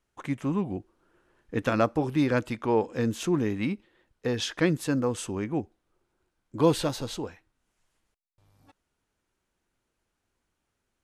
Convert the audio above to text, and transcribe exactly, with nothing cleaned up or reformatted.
ukitu dugu, eta Lapurdi Irratiko entzuleri eskaintzen dauzuegu. Goza zazue.